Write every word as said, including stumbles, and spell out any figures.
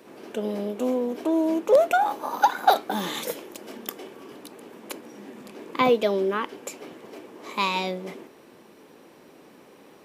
Tung, tung, tung, tung, tung. I do not have